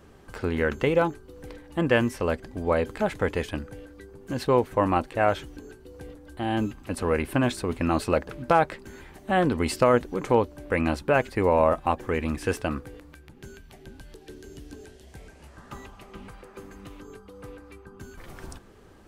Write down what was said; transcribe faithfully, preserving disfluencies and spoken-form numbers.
clear data, and then select wipe cache partition. This will format cache, and it's already finished, so we can now select back and restart, which will bring us back to our operating system.